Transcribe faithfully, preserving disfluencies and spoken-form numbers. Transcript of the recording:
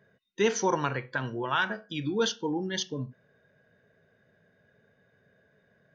Té forma rectangular i dues columnes compostes.